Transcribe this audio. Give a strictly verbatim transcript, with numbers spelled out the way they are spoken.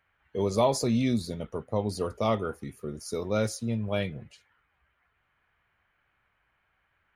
It was also used in a proposed orthography for the Silesian language.